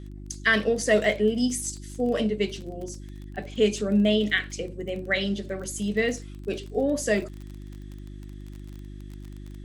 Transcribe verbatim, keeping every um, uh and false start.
And also at least four individuals appear to remain active within range of the receivers, which also